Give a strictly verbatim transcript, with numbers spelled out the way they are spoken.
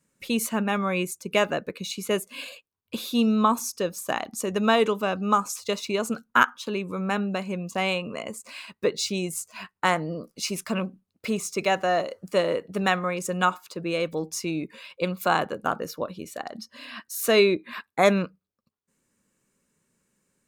piece her memories together, because she says he must have said, so the modal verb must suggests she doesn't actually remember him saying this, but she's um she's kind of pieced together the the memories enough to be able to infer that that is what he said. So um